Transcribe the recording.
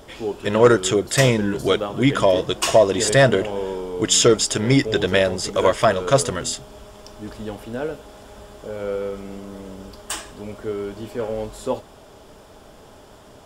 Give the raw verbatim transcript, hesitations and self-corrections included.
in order to obtain what we call the quality standard, which serves to meet the demands of our final customers.